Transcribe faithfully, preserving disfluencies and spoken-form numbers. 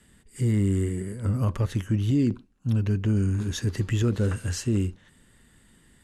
et en particulier de, de cet épisode assez